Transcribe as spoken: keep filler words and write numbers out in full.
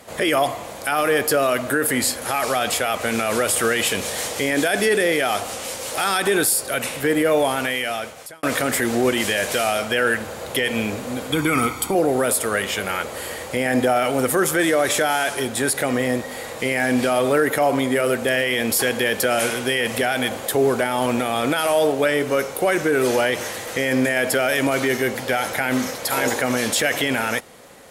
Hey y'all, out at uh, Griffey's Hot Rod Shop in uh, Restoration, and I did a uh, I did a, a video on a uh, Town and Country Woody that uh, they're getting they're doing a total restoration on. And uh, when the first video I shot, it just come in, and uh, Larry called me the other day and said that uh, they had gotten it tore down, uh, not all the way, but quite a bit of the way, and that uh, it might be a good time time to come in and check in on it.